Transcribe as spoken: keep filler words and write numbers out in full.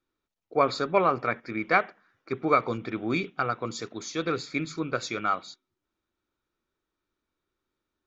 Qualsevol altra activitat que puga contribuir a la consecució dels fins fundacionals.